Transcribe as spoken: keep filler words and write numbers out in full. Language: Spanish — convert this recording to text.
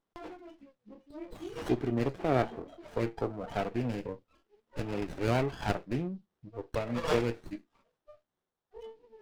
Su primer trabajo fue como jardinero en el Real Jardín Botánico de Kew.